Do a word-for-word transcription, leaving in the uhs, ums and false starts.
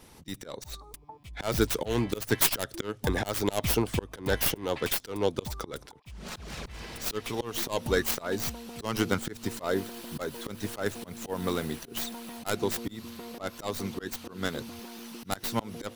Details. Has its own dust extractor and has an option for connection of external dust collector. Circular saw blade size two hundred fifty-five by twenty-five point four millimeters. Idle speed five thousand grades per minute. Maximum depth